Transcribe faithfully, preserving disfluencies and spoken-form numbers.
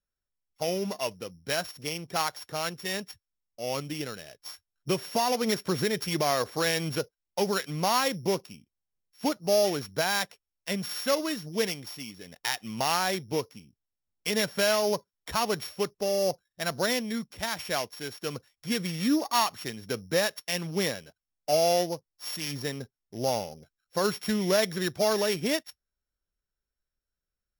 home of the best Gamecocks content on the internet. The following is presented to you by our friends over at MyBookie. Football is back, and so is winning season at MyBookie. N F L, college football, and a brand new cash-out system give you options to bet and win all season long. First two legs of your parlay hit,